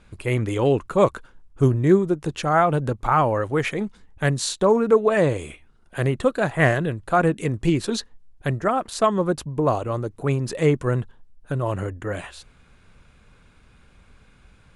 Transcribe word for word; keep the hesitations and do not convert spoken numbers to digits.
came the old cook, who knew that the child had the power of wishing, and stole it away, and he took a hen and cut it in pieces, and dropped some of its blood on the queen's apron and on her dress.